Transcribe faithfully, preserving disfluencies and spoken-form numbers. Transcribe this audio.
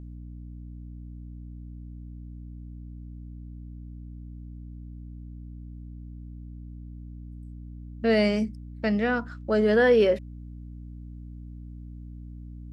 对，反正我觉得也